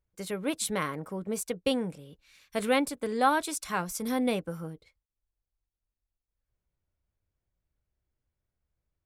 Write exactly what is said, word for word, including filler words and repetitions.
that a rich man called Mister Bingley had rented the largest house in her neighbourhood.